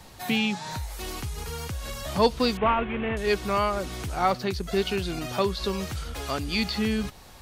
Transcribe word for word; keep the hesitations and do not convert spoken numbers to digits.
be hopefully vlogging it. If not, I'll take some pictures and post them on YouTube.